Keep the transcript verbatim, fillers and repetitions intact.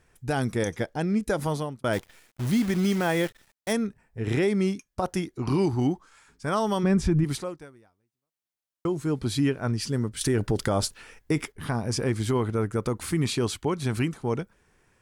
Duinkerke, Anita van Zandwijk, Wiebe Niemeyer en Remy Patirohu. Zijn allemaal mensen die besloten hebben... ja, zoveel plezier aan die Slimmer Presteren podcast. Ik ga eens even zorgen dat ik dat ook financieel support. Die zijn vriend geworden.